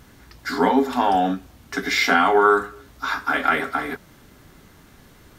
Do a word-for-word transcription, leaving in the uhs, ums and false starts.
drove home, took a shower. I, I, I